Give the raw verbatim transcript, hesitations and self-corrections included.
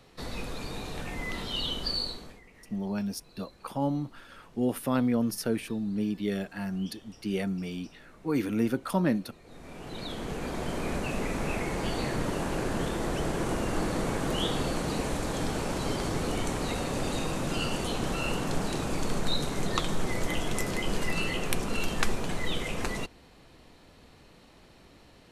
awareness dot com, or find me on social media and D M me, or even leave a comment.